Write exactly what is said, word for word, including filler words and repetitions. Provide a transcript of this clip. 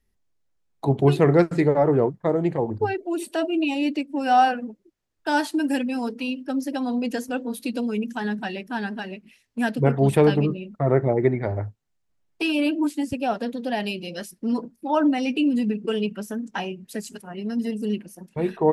कुपोषण का शिकार हो जाओगे, खाना नहीं खाओगे तो। कोई पूछता भी नहीं है, ये देखो यार। काश मैं घर में होती, कम से कम मम्मी दस बार पूछती तो, कोई नहीं, खाना खा ले, खाना खा ले। यहाँ तो मैं कोई पूछा तो पूछता भी तूने नहीं है। खाना खाया कि नहीं खाया। तेरे पूछने से क्या होता है, तू तो रहने ही दे बस। फॉर्मेलिटी मुझे बिल्कुल नहीं पसंद, आई सच बता रही हूँ मैं, मुझे बिल्कुल नहीं पसंद। भाई